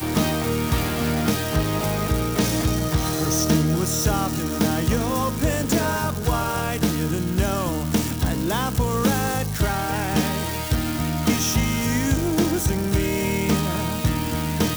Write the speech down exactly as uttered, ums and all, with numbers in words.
First thing was soft and I opened up wide. Didn't know I'd laugh or I'd cry. Is she using me?